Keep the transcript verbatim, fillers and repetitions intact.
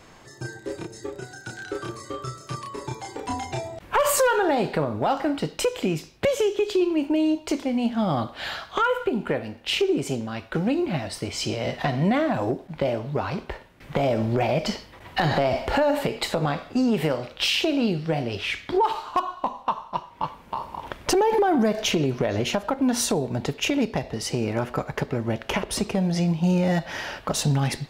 Assalamu alaikum and welcome to Tiddly's Busy Kitchen with me, Tiddly Nihan. I've been growing chilies in my greenhouse this year and now they're ripe, they're red and they're perfect for my evil chili relish. To make my red chili relish, I've got an assortment of chili peppers here. I've got a couple of red capsicums in here, got some nice